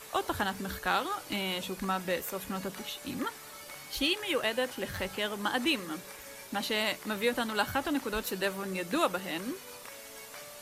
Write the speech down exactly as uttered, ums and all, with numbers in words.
עוד תחנת מחקר שהוקמה בסוף שנות ה-תשעים, שהיא מיועדת לחקר מאדים, מה שמביא אותנו לאחת הנקודות שדבון ידוע בהן,